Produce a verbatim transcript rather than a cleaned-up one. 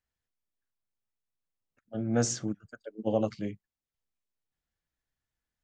الناس والدكاترة بيقولوا غلط ليه؟